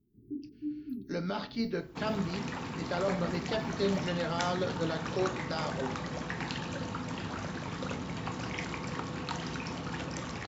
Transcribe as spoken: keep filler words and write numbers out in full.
Le marquis de Cambie est alors nommé capitaine général de la côte d'Aro.